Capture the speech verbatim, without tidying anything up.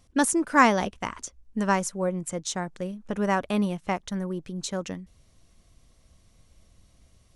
"Mustn't cry like that," the vice warden said sharply, but without any effect on the weeping children.